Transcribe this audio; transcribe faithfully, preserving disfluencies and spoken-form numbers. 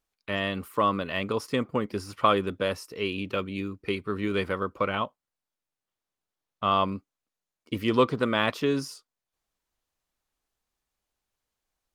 And from an angle standpoint, this is probably the best A E W pay-per-view they've ever put out. Um, if you look at the matches,